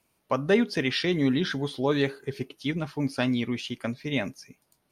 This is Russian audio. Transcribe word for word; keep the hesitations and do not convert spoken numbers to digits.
поддаются решению лишь в условиях эффективно функционирующей Конференции.